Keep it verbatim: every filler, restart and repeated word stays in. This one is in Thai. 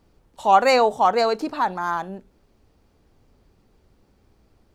ขอเร็วขอเร็วที่ผ่านมา